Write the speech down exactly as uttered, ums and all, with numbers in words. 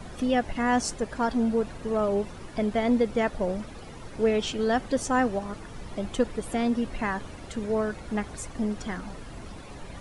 Thea passed the cottonwood grove and then the depot, where she left the sidewalk and took the sandy path toward Mexican Town.